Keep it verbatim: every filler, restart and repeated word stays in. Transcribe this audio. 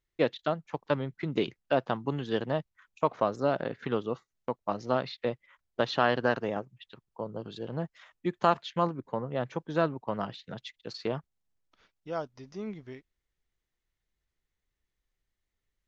Bir açıdan çok da mümkün değil. Zaten bunun üzerine çok fazla e, filozof, çok fazla işte da şairler de yazmıştır bu konular üzerine. Büyük tartışmalı bir konu. Yani çok güzel bir konu Aşin açıkçası ya. Ya dediğim gibi